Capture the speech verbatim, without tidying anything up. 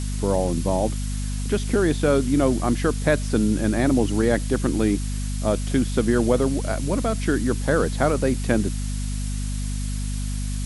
for all involved. Just curious, uh, you know, I'm sure pets and, and animals react differently uh, to severe weather. What about your, your parrots? How do they tend to